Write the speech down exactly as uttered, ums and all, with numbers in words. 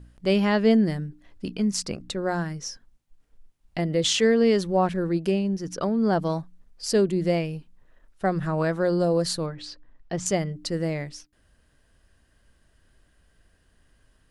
They have in them the instinct to rise. And as surely as water regains its own level, so do they, from however low a source, ascend to theirs.